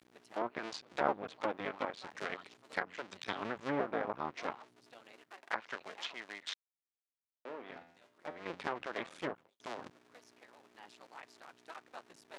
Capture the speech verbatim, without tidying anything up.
The Teokans, doubtless by the advice of Drake, captured the town of Riodale Hacha, after which he reached Oya, having encountered a fearful storm.